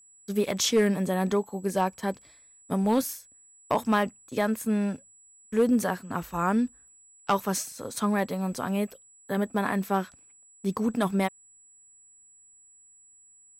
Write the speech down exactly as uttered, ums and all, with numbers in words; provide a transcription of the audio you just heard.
so wie Ed Sheeran in seiner Doku gesagt hat, man muss auch mal die ganzen blöden Sachen erfahren, auch was Songwriting und so angeht, damit man einfach die Guten noch mehr